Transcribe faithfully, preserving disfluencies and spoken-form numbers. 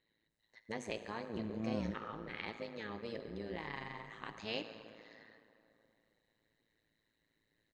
Nó sẽ có những cái Ừm, họ mã với nhau, ví dụ như là họ thép.